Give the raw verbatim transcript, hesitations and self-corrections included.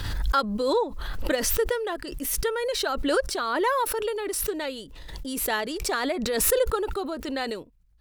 అబ్బో, ప్రస్తుతం నాకు ఇష్టమైన షాప్లో చాలా ఆఫర్లు నడుస్తున్నాయి. ఈసారి చాలా డ్రెస్సులు కొనుక్కోబోతున్నాను.